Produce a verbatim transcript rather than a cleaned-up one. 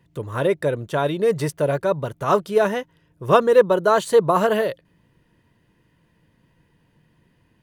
तुम्हारे कर्मचारी ने जिस तरह का बर्ताव किया है वह मेरे बर्दाश्त से बाहर है।